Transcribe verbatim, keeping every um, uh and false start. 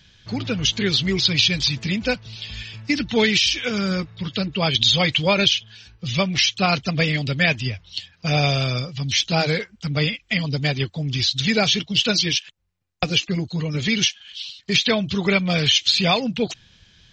curta, nos treze mil seiscentos e trinta, e depois, uh, portanto, às dezoito horas, vamos estar também em onda média. Uh, vamos estar também em onda média, como disse. Devido às circunstâncias dadas pelo coronavírus, este é um programa especial, um pouco